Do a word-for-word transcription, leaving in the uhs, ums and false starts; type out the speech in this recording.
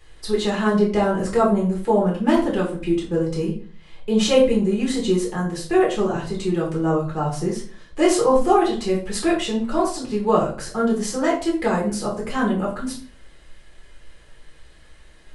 which are handed down as governing the form and method of reputability, in shaping the usages and the spiritual attitude of the lower classes, this authoritative prescription constantly works under the selective guidance of the canon of cons-